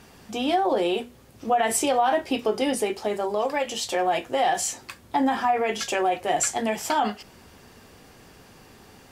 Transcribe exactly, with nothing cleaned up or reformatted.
D L E, what I see a lot of people do is they play the low register like this and the high register like this, and their thumb